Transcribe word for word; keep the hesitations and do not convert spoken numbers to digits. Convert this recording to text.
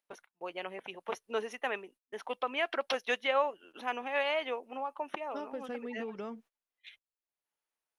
pues voy ya no se fijo, pues no sé si también es culpa mía, pero pues yo llevo, o sea, no se ve, yo, uno va confiado, No, ¿no? pues Uno ahí muy también debe- duro.